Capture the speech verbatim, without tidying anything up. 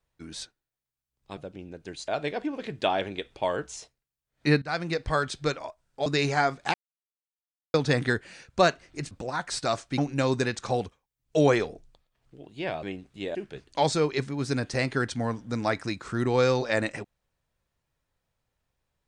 I mean, that there's uh, they got people that could dive and get parts. Yeah, dive and get parts, but all they have oil tanker, but it's black stuff. You don't know that it's called oil. Well, yeah, I mean, yeah, stupid. Also, if it was in a tanker, it's more than likely crude oil, and it